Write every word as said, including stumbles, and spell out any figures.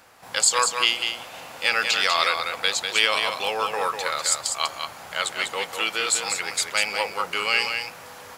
S R P energy audit, basically a, a blower door test. Uh, as we go through this, I'm going to explain what we're doing.